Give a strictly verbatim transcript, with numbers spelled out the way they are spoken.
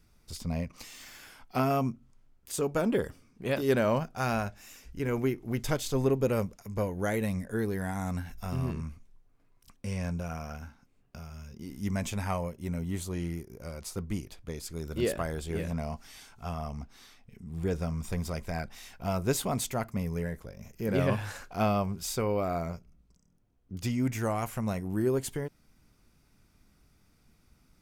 tonight. Um, so Bender, yeah, you know, uh, you know, we, we touched a little bit of, about writing earlier on. Um, mm-hmm. and, uh, uh, you mentioned how, you know, usually, uh, it's the beat basically that yeah. inspires you, yeah. you know, um, rhythm, things like that. Uh, this one struck me lyrically, you know? Yeah. Um, so, uh, do you draw from like real experience?